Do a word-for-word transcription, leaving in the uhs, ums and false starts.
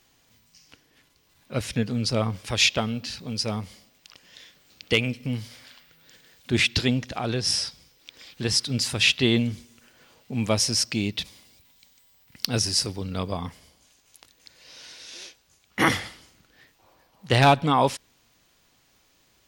öffnet unser Verstand, unser Denken, durchdringt alles, lässt uns verstehen, um was es geht. Das ist so wunderbar. Der Herr hat mir auf